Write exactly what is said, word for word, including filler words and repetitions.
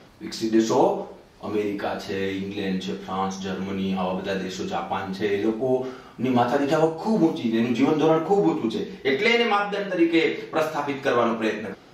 વિકસિત દેશો અમેરિકા છે, ઇંગ્લેન્ડ છે, ફ્રાન્સ, જર્મની, આવા બધા દેશો, જાપાન છે, એ લોકોની માથાદીઠ આવક ખૂબ ઊંચી છે, એનું જીવન ધોરણ ખૂબ ઊંચું છે, એટલે એને માપદંડ તરીકે પ્રસ્થાપિત કરવાનો પ્રયત્ન